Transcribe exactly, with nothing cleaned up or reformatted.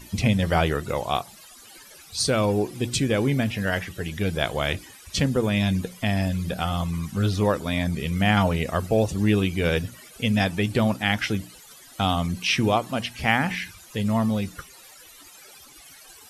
maintain their value or go up. So the two that we mentioned are actually pretty good that way. Timberland and um, Resortland in Maui are both really good in that they don't actually um, chew up much cash. They normally